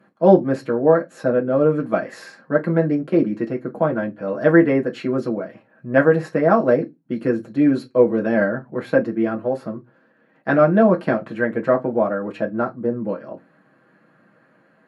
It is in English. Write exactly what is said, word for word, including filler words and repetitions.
Old Mister Warts had a note of advice, recommending Katie to take a quinine pill every day that she was away, never to stay out late, because the dews over there were said to be unwholesome, and on no account to drink a drop of water which had not been boiled.